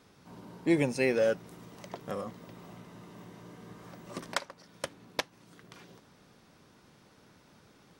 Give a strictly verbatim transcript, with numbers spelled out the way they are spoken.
You can see that. Oh well.